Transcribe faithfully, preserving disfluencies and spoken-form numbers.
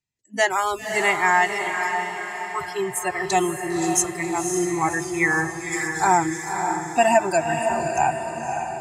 Then I'm going to add workings that are done with the moons, like I have moon water here, um, but I haven't got very far with that.